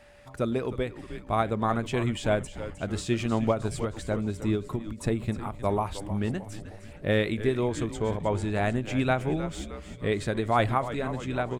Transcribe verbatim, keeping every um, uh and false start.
a little bit by the manager, who said a decision on whether to extend this deal could be taken at the last minute. Uh, he did also talk about his energy levels. Uh, he said, if I have the energy level